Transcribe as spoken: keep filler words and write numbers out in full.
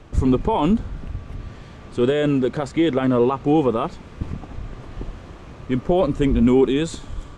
from the pond, so then the cascade line will lap over that. The important thing to note is